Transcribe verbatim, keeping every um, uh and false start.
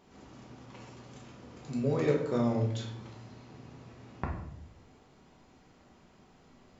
мой аккаунт